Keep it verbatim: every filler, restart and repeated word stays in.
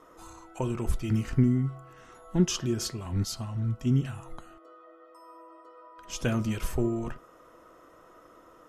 oder auf deine Knie und schließ langsam deine Augen. Stell dir vor,